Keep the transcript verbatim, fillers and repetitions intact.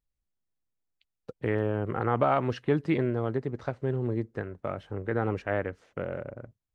إيه، انا بقى مشكلتي ان والدتي بتخاف منهم جدا، فعشان كده انا مش عارف.